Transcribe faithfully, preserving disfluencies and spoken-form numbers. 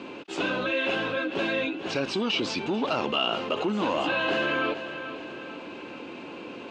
צעצוע של סיבוב ארבע, בקולנוע.